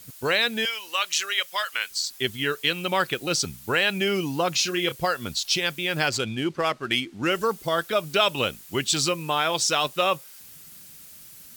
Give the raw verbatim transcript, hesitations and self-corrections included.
Brand new luxury apartments. If you're in the market, listen, brand new luxury apartments. Champion has a new property, River Park of Dublin, which is a mile south of